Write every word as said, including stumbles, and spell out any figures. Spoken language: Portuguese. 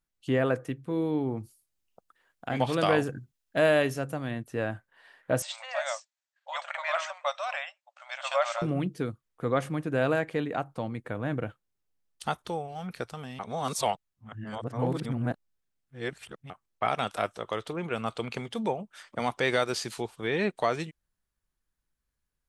Que ela é tipo. Ah, não vou lembrar. Imortal. exa- É, exatamente, é. Eu assisti Muito legal. esse. E o Outro que eu primeiro gosto, eu adorei. O primeiro eu eu tinha gosto adorado. muito. O que eu gosto muito dela é aquele Atômica, lembra? Atômica também. Um ano só. É, novo outro não é. Ele, filho, para, tá, agora eu tô lembrando. Atômica é muito bom. É uma pegada, se for ver, quase